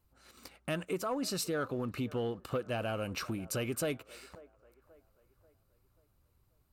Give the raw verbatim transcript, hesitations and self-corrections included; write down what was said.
And it's always hysterical when people put that out on tweets. Like, it's like,